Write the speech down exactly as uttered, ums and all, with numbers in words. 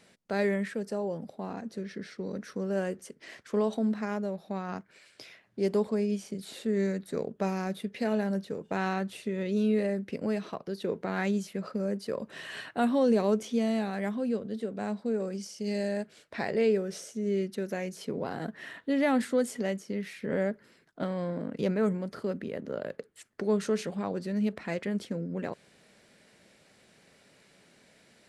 白人社交文化，就是说除了除了轰趴的话，也都会一起去酒吧，去漂亮的酒吧，去音乐品味好的酒吧，一起喝酒，然后聊天呀，然后有的酒吧会有一些排列游戏，就在一起玩。就这样说起来，其实，嗯，也没有什么特别的。不过说实话，我觉得那些牌真挺无聊。